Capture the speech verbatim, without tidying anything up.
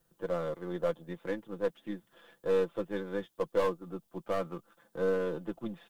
terá realidades diferentes, mas é preciso uh, fazer este papel de deputado uh, de conhecer